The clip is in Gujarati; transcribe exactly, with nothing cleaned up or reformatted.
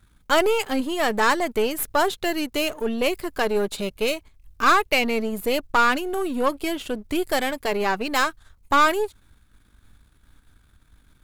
અને અહીં અદાલતે સ્પષ્ટ રીતે ઉલ્લેખ કર્યો છે કે, આ ટેનેરીઝે પાણીનું યોગ્ય શુદ્ધિકરણ કર્યા વિના પાણી